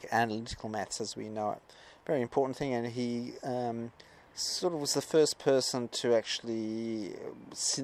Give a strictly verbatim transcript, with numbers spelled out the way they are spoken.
analytical maths as we know it. Very important thing, and he um, sort of was the first person to actually